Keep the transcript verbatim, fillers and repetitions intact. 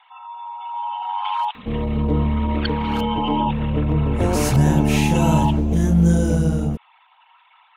A snapshot in the